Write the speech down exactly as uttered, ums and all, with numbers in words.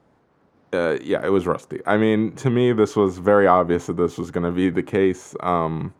Uh, yeah, it was rusty. I mean, to me, this was very obvious that this was going to be the case. Um,